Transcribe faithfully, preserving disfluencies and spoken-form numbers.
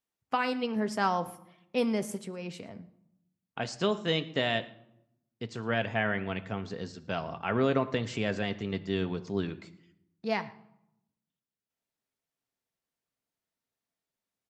finding herself in this situation. I still think that it's a red herring when it comes to Isabella. I really don't think she has anything to do with Luke. Yeah.